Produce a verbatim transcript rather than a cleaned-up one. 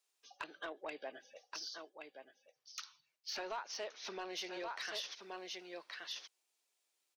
and outweigh benefits. And outweigh benefits. So that's it for managing so your cash. For managing your cash.